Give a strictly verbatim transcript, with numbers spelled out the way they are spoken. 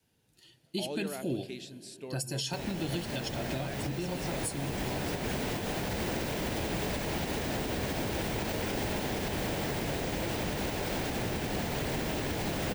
Ich bin froh, dass der Schattenberichterstatter von Ihrer Fraktion